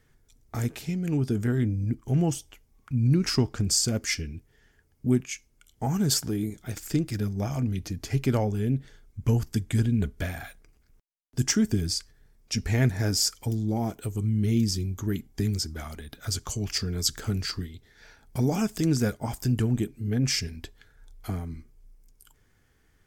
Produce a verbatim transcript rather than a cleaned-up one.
I came in with a very almost neutral conception, which honestly, I think it allowed me to take it all in, both the good and the bad. The truth is, Japan has a lot of amazing, great things about it as a culture and as a country. A lot of things that often don't get mentioned. Um,